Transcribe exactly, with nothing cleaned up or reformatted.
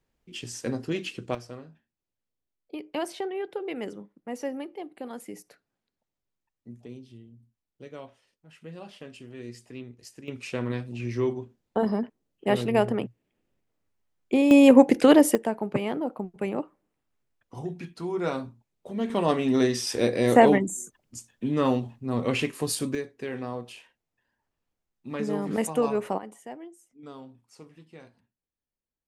Twitch, é na Twitch que passa, né? E eu assistia no YouTube mesmo, mas faz muito tempo que eu não assisto. Entendi. Legal. Acho bem relaxante ver stream, stream que chama, né? De jogo. Aham. Eu acho legal também. E Ruptura, você tá acompanhando? Acompanhou? Ruptura. Como é que é o nome em inglês? É, é, é o... Severance. Não, não. Eu achei que fosse o The Eternaut. Mas eu Não, ouvi mas tu ouviu falar. falar de Severance? Não. Sobre o que que é?